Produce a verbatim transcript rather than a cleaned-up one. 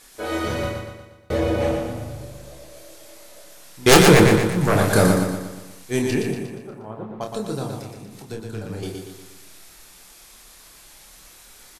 வணக்கம். இன்று மாதம் பத்தொன்பதாம் தேதி புதன்கிழமை.